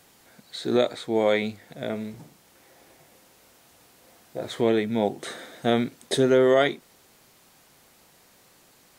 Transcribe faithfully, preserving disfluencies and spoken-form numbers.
So that's why um, that's why they molt. Um, to the right